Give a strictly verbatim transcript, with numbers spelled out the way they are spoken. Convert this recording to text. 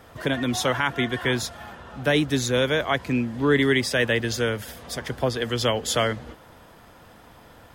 Looking at them so happy because they deserve it. I can really, really say they deserve such a positive result. So